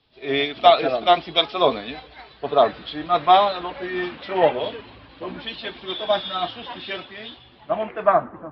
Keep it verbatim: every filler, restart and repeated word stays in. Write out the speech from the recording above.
z Francji Barcelony, nie? Po Francji, czyli ma dwa loty czołowo, to musicie przygotować na szósty sierpień na Montebanco.